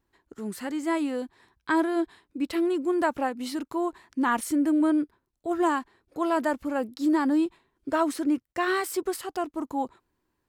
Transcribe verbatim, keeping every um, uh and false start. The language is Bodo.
रुंसारि जायो आरो बिथांनि गुन्दाफ्रा बिसोरखौ नारसिनदोंमोन, अब्ला गलादारफोरा गिनानै गावसोरनि गासिबो शाटारफोरखौ